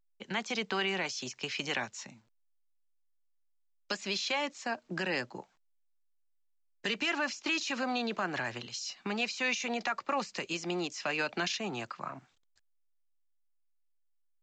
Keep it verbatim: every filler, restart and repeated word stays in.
на территории Российской Федерации. Посвящается Грегу. При первой встрече вы мне не понравились. Мне все еще не так просто изменить свое отношение к вам.